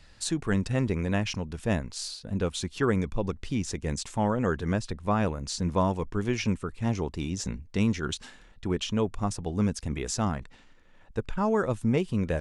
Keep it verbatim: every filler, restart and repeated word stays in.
superintending the national defense and of securing the public peace against foreign or domestic violence involve a provision for casualties and dangers to which no possible limits can be assigned. The power of making that